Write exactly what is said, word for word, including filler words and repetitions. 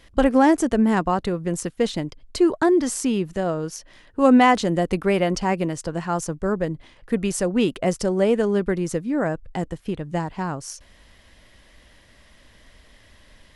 but a glance at the map ought to have been sufficient to undeceive those who imagined that the great antagonist of the House of Bourbon could be so weak as to lay the liberties of Europe at the feet of that house.